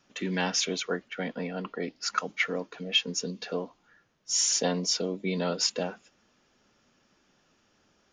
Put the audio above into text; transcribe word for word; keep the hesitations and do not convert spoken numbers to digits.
The two masters worked jointly on great sculptural commissions until Sansovino's death.